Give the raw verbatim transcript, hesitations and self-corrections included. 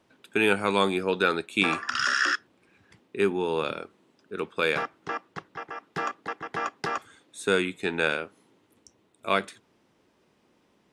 depending on how long you hold down the key, it will uh, it'll play out. So you can uh, I like to